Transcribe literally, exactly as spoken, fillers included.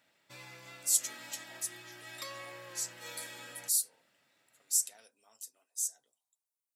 The strange horseman with the enormous curved sword from Scarlet Mountain on his saddle.